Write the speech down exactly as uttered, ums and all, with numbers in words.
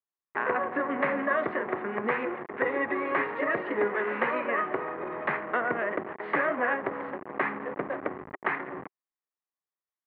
Afternoon, no symphony, baby, it's just you and me. Alright, so let's